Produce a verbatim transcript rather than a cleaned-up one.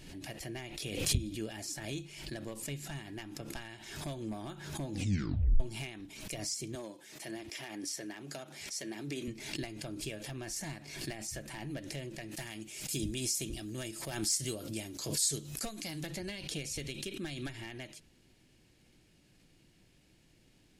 พัฒนาเขตที่อยู่อาศัยระบบไฟฟ้าน้ำประปาห้องหมอห้องโรงแรมคาสิโนธนาคารสนามกอล์ฟสนามบินแหล่งท่องเที่ยวธรรมชาติและสถานบันเทิงต่างๆที่มีสิ่งอำนวยความสะดวกอย่างครบสุดโครงการพัฒนาเขตเศรษฐกิจใหม่มหานคร